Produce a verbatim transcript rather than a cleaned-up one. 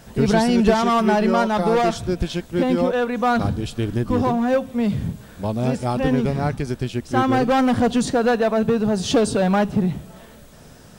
İbrahim Canan, Nariman, Abdullah. Teşekkür ediyor. Thank you everyone. Kardeşlerine diyelim. Help me. Bana yardım eden herkese teşekkür ediyorum. Самое главное хочу сказать, я вас буду вас еще своей матери.